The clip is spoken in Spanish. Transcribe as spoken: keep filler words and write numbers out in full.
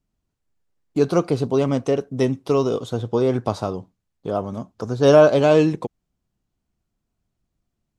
y otro que se podía meter dentro de, o sea, se podía ir el pasado, digamos, ¿no? Entonces era, era el